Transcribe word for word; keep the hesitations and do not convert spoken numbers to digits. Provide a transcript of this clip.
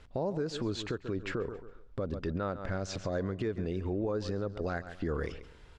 All this was strictly true, but it did not pacify McGivney, who was in a black fury.